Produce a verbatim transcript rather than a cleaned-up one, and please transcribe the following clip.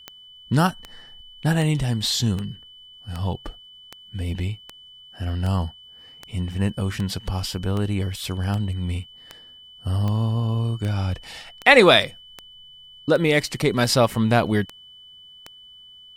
Not, not anytime soon, I hope. Maybe. I don't know. Infinite oceans of possibility are surrounding me. Oh, God. Anyway, let me extricate myself from that weird